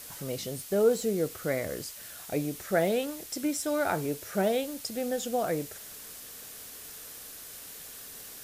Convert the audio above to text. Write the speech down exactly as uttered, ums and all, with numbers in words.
affirmations. Those are your prayers. Are you praying to be sore? Are you praying to be miserable? Are you